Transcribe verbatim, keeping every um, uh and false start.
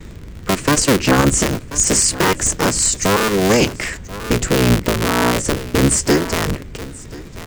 Professor Johnson suspects a strong link between the rise of instant and